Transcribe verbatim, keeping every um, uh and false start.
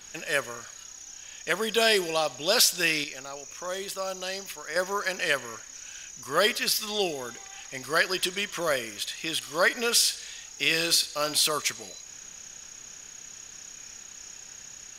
and ever. Every day will I bless thee, and I will praise thy name forever and ever. Great is the Lord, and greatly to be praised. His greatness is unsearchable.